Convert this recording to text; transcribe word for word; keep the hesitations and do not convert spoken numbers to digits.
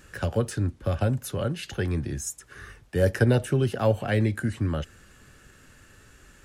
Karotten per Hand zu anstrengend ist, der kann natürlich auch eine Küchenmaschine